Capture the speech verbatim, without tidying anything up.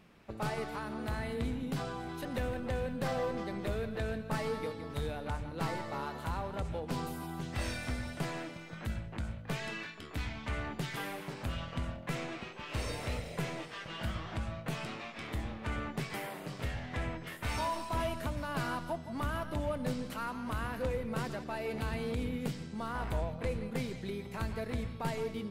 ไปทางไหนฉันเดินเดินเดินยังเดินเดินไปหยดเหงื่อหลั่งไหลฝ่าเท้าระบมมองไปข้างหน้าพบม้าตัวหนึ่งถามม้าเฮ้ยม้าจะไปไหนม้าบอกเร่งรีบหลีกทางจะรีบไปดิน